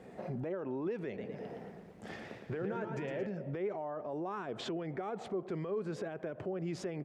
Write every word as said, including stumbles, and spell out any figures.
They are living. They're not dead, they are alive. So when God spoke to Moses at that point, he's saying,